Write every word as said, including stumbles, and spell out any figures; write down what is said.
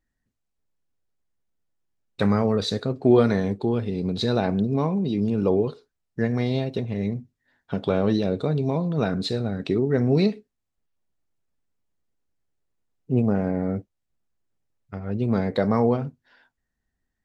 Cà Mau là sẽ có cua nè, cua thì mình sẽ làm những món ví dụ như luộc, rang me chẳng hạn, hoặc là bây giờ có những món nó làm sẽ là kiểu rang muối á. Nhưng mà ờ, nhưng mà Cà Mau á,